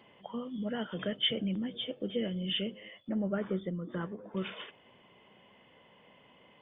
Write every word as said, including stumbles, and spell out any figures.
ko muri aka gace ni make ugereranyije no mu bageze mu zabukuru